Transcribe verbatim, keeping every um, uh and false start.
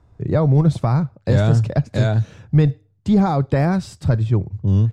Jeg er jo Monas far, Astras ja, kæreste. Ja. Men de har jo deres tradition. Mm.